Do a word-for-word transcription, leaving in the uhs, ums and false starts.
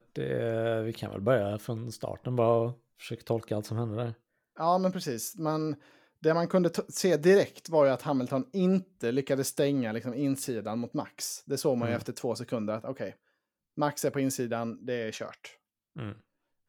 Det, vi kan väl börja från starten bara och försöka tolka allt som hände där. Ja, men precis. Man, det man kunde t- se direkt var ju att Hamilton inte lyckades stänga liksom, insidan mot Max. Det såg man ju mm. efter två sekunder att okej, okay, Max är på insidan, det är kört. Mm.